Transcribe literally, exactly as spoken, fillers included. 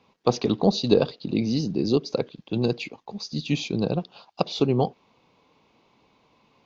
Parce qu'elle considère qu'il existe des obstacles de nature constitutionnelle absolument